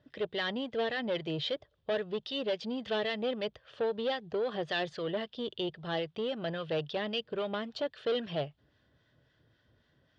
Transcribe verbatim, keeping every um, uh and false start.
कृपलानी द्वारा निर्देशित और विकी रजनी द्वारा निर्मित फोबिया दो हज़ार सोलह की एक भारतीय मनोवैज्ञानिक रोमांचक फिल्म है।